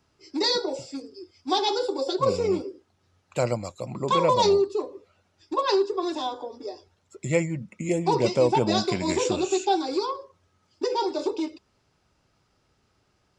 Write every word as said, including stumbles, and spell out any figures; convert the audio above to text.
ndenge bofingi makambo so bosa ko fini tala makambo lobela ba YouTube moi YouTube on ça combien il y a eu il y a eu d'appel pour quelque chose